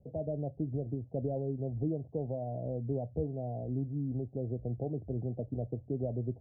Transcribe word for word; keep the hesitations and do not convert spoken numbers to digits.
Pada na tych dniach Bielska-Białej no, wyjątkowa była pełna ludzi i myślę, że ten pomysł prezydenta Cimaszewskiego, aby